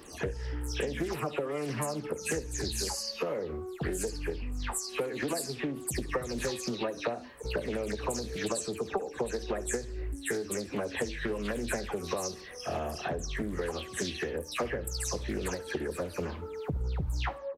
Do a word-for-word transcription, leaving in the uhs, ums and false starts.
They all have their own handset. This is just so realistic. So if you'd like to see experimentations like that, let me know in the comments. If you'd like to support projects like this, here's a link to my Patreon. Many thanks in advance. Uh, I do very much appreciate it. Okay, I'll see you in the next video. Bye for now.